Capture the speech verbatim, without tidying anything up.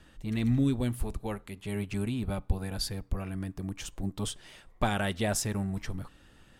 Tiene muy buen footwork que Jerry Jeudy y va a poder hacer probablemente muchos puntos para ya ser un mucho mejor.